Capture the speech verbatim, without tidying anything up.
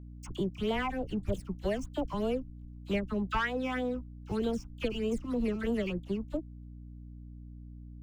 Y claro, y por supuesto, hoy me acompañan unos queridísimos miembros del equipo.